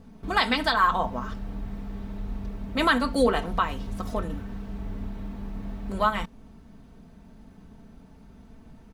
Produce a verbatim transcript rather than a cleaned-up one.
เมื่อไหร่แม่งจะลาออกวะไม่มันก็กูแหละต้องไปสักคนนึงมึงว่าไง